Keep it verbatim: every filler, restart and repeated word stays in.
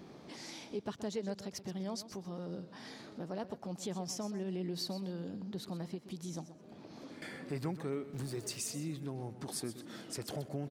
et partager notre expérience pour, euh, ben voilà, pour qu'on tire ensemble les leçons de, de ce qu'on a fait depuis dix ans. Et donc, euh, vous êtes ici donc, pour ce, cette rencontre